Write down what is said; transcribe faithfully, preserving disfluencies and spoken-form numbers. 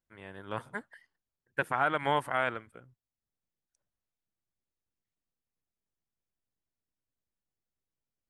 يعني لو انت في عالم هو في عالم، فاهم.